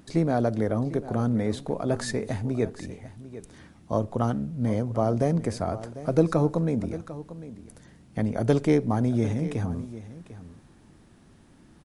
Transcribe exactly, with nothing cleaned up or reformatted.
इसलिए मैं अलग ले रहा हूँ कि कुरान ने इसको अलग से अहमियत दी है और कुरान ने वालिदैन के साथ अदल का हुक्म नहीं दिया। यानी अदल के मानी ये हैं कि हम